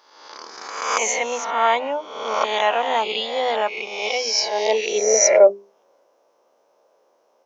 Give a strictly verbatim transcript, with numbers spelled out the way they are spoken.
Ese mismo año integraron la grilla de la primera edición del Guinness Pro.